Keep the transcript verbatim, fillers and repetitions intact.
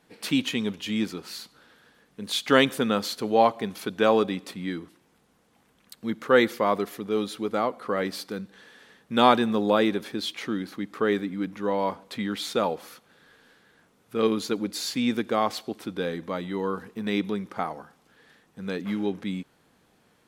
teaching of Jesus and strengthen us to walk in fidelity to you. We pray, Father, for those without Christ and not in the light of His truth. We pray that you would draw to yourself those that would see the gospel today by your enabling power, and that you will be